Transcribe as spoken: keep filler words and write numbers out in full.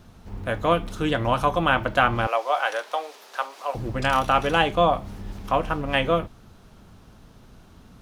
แต่ก็คืออย่างน้อยเขาก็มาประจำมาเราก็อาจจะต้องทำเอาหูไปนาเอาตาไปไล่ก็เขาทำยังไงก็